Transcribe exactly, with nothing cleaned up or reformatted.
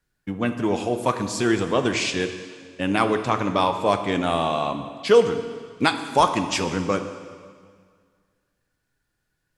We went through a whole fucking series of other shit, and now we're talking about fucking um, children. Not fucking children, but